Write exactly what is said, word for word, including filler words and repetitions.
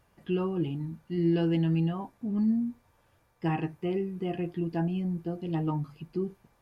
McLaughlin lo denominó un "cartel de reclutamiento de la longitud